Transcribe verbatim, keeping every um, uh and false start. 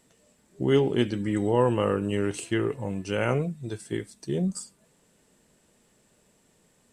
Will it be warmer near here on Jan the fifteenth?